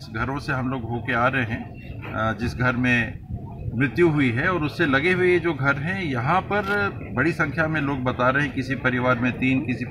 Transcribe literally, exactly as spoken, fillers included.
घरों से हम लोग होके आ रहे हैं जिस घर में मृत्यु हुई है और उससे लगे हुए जो घर हैं यहाँ पर बड़ी संख्या में लोग बता रहे हैं किसी परिवार में तीन किसी